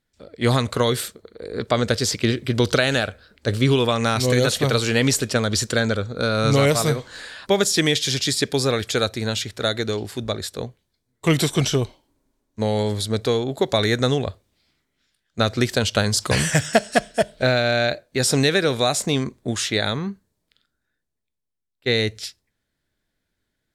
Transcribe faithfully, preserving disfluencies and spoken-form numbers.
Johan Cruyff, pamätáte si, keď, keď bol tréner, tak vyhuloval na striedačke, no, teraz už je nemysliteľné, aby si tréner uh, no, zapálil. Jasne. Povedzte mi ešte, že či ste pozerali včera tých našich tragédov futbalistov. Koľko to skončilo? No, sme to ukopali jedna nula nad Lichtensteinskom. uh, ja som neveril vlastným ušiam, keď